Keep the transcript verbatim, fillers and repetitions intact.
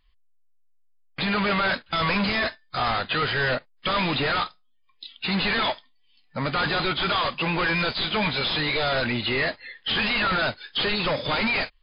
听众朋友们啊，明天啊就是端午节了，星期六。那么大家都知道，中国人的吃粽子是一个礼节，实际上呢是一种怀念。